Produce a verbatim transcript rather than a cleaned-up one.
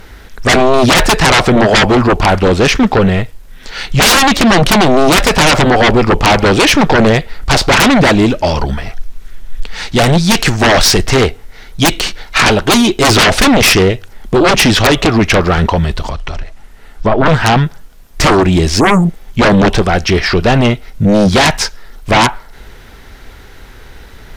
و نیت طرف مقابل رو پردازش میکنه، یا اینی که ممکنه نیت طرف مقابل رو پردازش میکنه پس به همین دلیل آرومه. یعنی یک واسطه، یک حلقه اضافه میشه به اون چیزهایی که ریچارد رنکام اعتقاد داره و اون هم تئوری ذهن یا متوجه شدن نیت و